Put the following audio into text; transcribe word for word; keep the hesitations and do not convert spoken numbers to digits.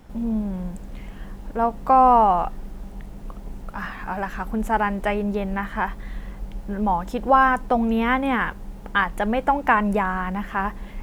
อืมแล้วก็เอาละค่ะคุณสรัญใจเย็นๆนะคะหมอคิดว่าตรงนี้เนี่ยอาจจะไม่ต้องการยานะคะ